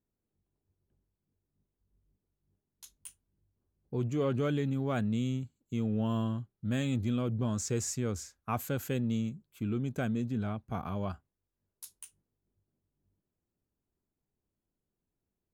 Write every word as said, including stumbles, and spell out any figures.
Ojú ọjọ́ lè ní wà ní ìwọ̀n mẹ́rìndínlọ́gbọ̀n Celsius, afẹ́fẹ́ ní kìlómítà méjìlá per hour.